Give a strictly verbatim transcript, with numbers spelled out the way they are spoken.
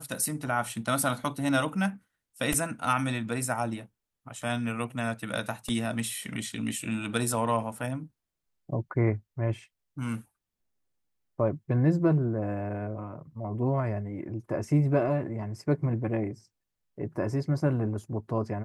في تقسيمة العفش، انت مثلا تحط هنا ركنة، فاذا اعمل البريزة عالية عشان الركنة تبقى تحتيها، مش مش مش البريزة وراها، فاهم؟ اوكي ماشي. مم. طيب بالنسبة لموضوع يعني التأسيس بقى، يعني سيبك من البرايز، التأسيس مثلا للسبوتات، يعني